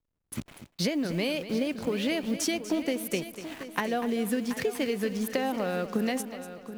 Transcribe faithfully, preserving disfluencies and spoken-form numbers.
J'ai nommé les projets routiers contestés. Alors les auditrices et les auditeurs euh, connaissent